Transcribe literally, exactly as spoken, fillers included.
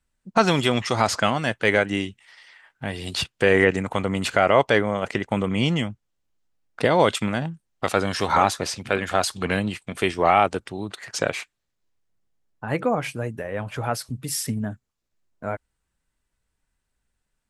Fazer um dia um churrascão, né? Pegar ali, a gente pega ali no condomínio de Carol, pega um- aquele condomínio, que é ótimo, né? Vai fazer um churrasco, assim, fazer um churrasco grande, com feijoada, tudo. O que que você acha? Aí gosto da ideia, é um churrasco com piscina.